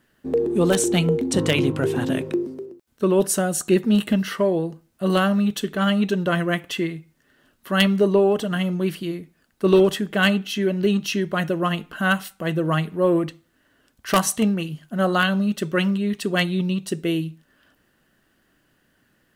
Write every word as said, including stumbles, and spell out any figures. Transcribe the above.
You're listening to Daily Prophetic. The Lord says, "Give me control. Allow me to guide and direct you. For I am the Lord and I am with you, the Lord who guides you and leads you by the right path, by the right road. Trust in me and allow me to bring you to where you need to be."